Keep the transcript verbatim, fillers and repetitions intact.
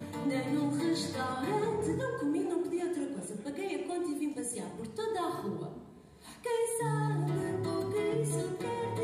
Nem num restaurante, não comi, não pedi outra coisa. Paguei a conta e vim passear por toda a rua. Quem sabe o que isso quer